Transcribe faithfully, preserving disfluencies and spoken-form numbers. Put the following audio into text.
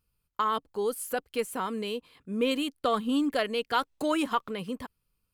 آپ کو سب کے سامنے میری توہین کرنے کا کوئی حق نہیں تھا۔